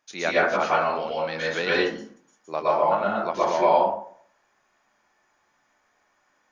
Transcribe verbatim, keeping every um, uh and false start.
si agafant el món més vell, la dona, la flor,